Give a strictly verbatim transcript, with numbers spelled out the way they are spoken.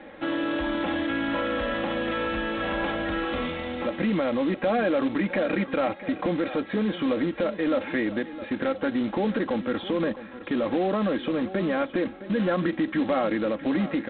La prima novità è la rubrica Ritratti, conversazioni sulla vita e la fede. Si tratta di incontri con persone che lavorano e sono impegnate negli ambiti più vari, dalla politica